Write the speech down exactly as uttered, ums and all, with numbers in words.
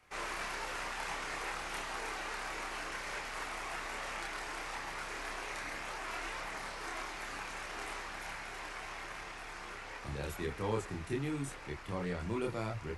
And as the applause continues, Victoria Mullova